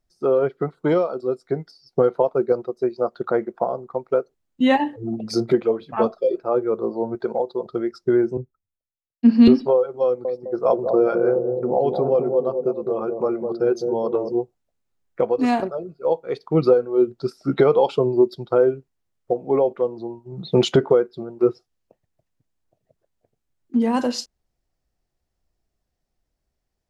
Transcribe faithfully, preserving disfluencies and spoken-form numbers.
Äh, ich bin früher, also als Kind, ist mein Vater gern tatsächlich nach Türkei gefahren, komplett. Ja. Dann sind wir, glaube ich, über Wow. drei Tage oder so mit dem Auto unterwegs gewesen. Das Mhm. war immer ein richtiges Abenteuer, ey. Im Auto mal übernachtet oder halt mal im Hotelzimmer oder so. Aber das kann Ja. eigentlich auch echt cool sein, weil das gehört auch schon so zum Teil vom Urlaub dann so, ein- so ein Stück weit zumindest. Ja, das